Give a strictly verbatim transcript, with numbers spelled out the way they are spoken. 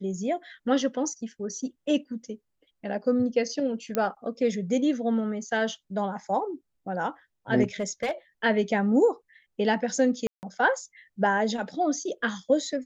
plaisir. Moi, je pense qu'il faut aussi écouter. Il y a la communication où tu vas, OK, je délivre mon message dans la forme, voilà, avec Oui. respect, avec amour. Et la personne qui est en face, bah, j'apprends aussi à recevoir